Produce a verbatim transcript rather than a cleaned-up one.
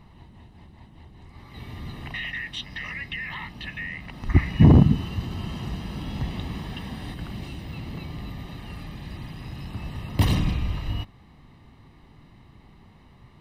It's gonna get hot today.